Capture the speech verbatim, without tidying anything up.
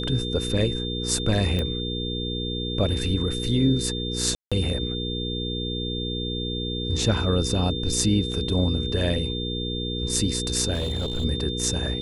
the faith, spare him. But if he refuse, slay him. And Shahrazad perceived the dawn of day, and ceased to say her permitted say.